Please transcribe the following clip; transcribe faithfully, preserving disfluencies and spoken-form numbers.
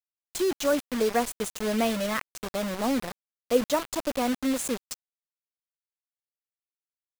Too joyfully restless to remain inactive any longer, they jumped up again from the seat.